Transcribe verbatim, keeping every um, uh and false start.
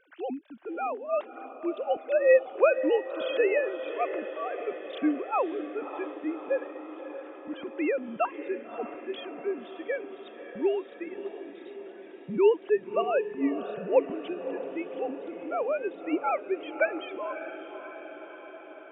wanted to know us was offering twenty-four hours travel time of two hours and fifteen minutes, which would be a massive competition boost against Yorkshire. Yorkshire Live used one hundred fifty tons of power as the average benchmark.